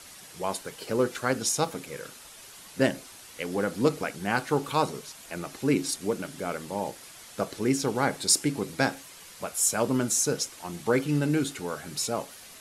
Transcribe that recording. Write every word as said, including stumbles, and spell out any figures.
whilst the killer tried to suffocate her. Then, it would have looked like natural causes, and the police wouldn't have got involved. The police arrived to speak with Beth, but seldom insist on breaking the news to her himself.